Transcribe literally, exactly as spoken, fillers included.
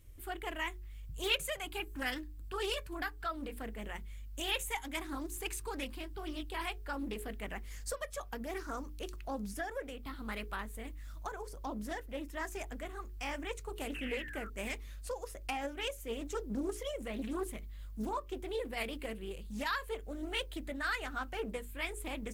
Differ कर रहा है, एट से देखें ट्वेल्व तो ये थोड़ा कम डिफर कर रहा है, एट से अगर हम सिक्स को देखें तो ये क्या है, कम डिफर कर रहा है। सो so, बच्चों अगर हम एक ऑब्जर्व डेटा हमारे पास है और उस ऑब्जर्व डेटा से अगर हम एवरेज को कैलकुलेट करते हैं, सो so उस एवरेज से जो दूसरी वैल्यूज है वो कितनी वेरी कर रही है या फिर उनमें कितना यहाँ पे डिफरेंस है